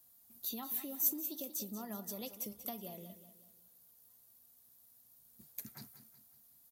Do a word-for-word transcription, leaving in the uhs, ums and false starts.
qui influencent significativement leur dialecte tagale.